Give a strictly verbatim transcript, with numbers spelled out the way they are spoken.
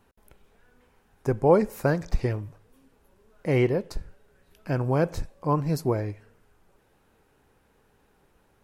The boy thanked him, ate it, and went on his way.